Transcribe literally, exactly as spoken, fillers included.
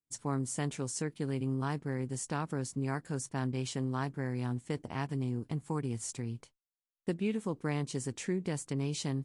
transformed central circulating library, the Stavros Niarchos Foundation Library on fifth Avenue and fortieth Street. The beautiful branch is a true destination,